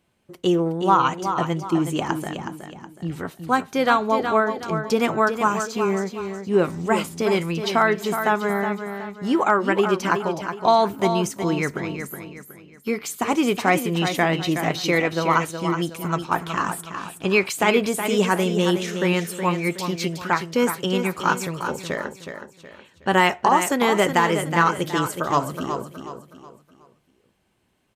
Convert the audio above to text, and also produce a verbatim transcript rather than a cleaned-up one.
a lot, a lot of enthusiasm. enthusiasm. You've reflected on what worked and didn't work last year. You have rested and recharged this summer. You are ready to tackle all the new school year brings. You're excited to try some new strategies I've shared over the last few weeks on the podcast, and you're excited to see how they may transform your teaching practice and your classroom culture. But I also know that that is not the case for all of you.